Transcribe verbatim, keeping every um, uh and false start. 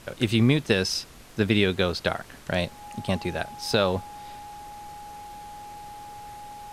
if you mute this, the video goes dark, right? You can't do that. So